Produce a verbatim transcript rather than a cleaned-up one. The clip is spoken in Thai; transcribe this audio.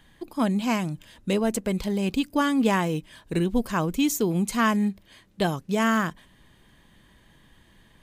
ทุกหนแห่งไม่ว่าจะเป็นทะเลที่กว้างใหญ่หรือภูเขาที่สูงชันดอกหญ้า